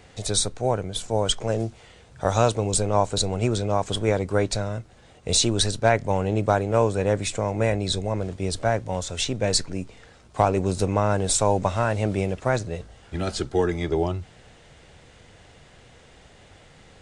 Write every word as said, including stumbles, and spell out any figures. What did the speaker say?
To support him. As far as Clinton, her husband was in office, and when he was in office, we had a great time, and she was his backbone. Anybody knows that every strong man needs a woman to be his backbone, so she basically probably was the mind and soul behind him being the president. You're not supporting either one?